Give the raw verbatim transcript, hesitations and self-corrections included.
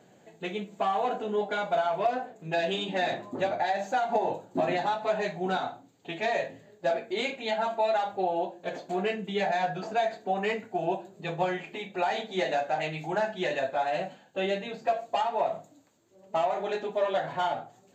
लेकिन पावर दोनों का बराबर नहीं है। जब ऐसा हो और यहाँ पर है गुणा, ठीक है, जब एक यहाँ पर आपको एक्सपोनेंट दिया है, दूसरा एक्सपोनेंट को जब मल्टीप्लाई किया जाता है यानी गुणा किया जाता है, तो यदि उसका पावर पावर बोले तो ऊपर वाला घात